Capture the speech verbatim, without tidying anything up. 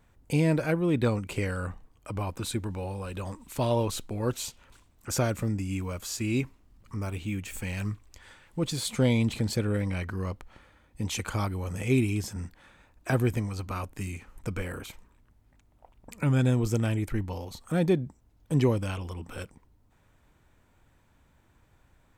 And I really don't care about the Super Bowl. I don't follow sports aside from the U F C. I'm not a huge fan, which is strange considering I grew up in Chicago in the eighties and everything was about the, the Bears. And then it was the ninety-three Bulls. And I did enjoy that a little bit.